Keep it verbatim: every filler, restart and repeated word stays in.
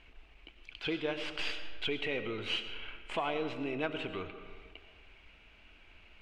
Three desks, three tables, files and the inevitable.